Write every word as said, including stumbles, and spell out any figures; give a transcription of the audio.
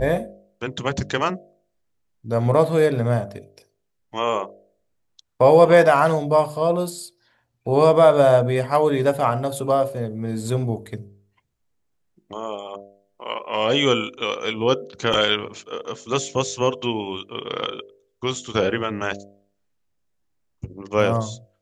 ايه؟ بنته ماتت كمان. ده مراته هي اللي ماتت. اه. فهو بعد عنهم بقى خالص. وهو بقى, بقى بيحاول يدافع عن نفسه بقى في من الذنب وكده. اه. آه، آه، ايوه ال- الواد ك... في لاست باس برضو، آه، جوزته تقريبا مات من اه. الفيروس.